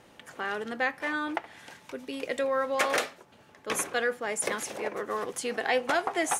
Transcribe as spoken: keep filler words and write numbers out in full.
cloud in the background would be adorable. Those butterfly stamps would be adorable too, but I love this